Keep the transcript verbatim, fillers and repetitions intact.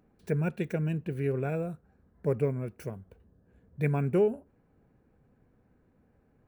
sistemáticamente violada por Donald Trump. Demandó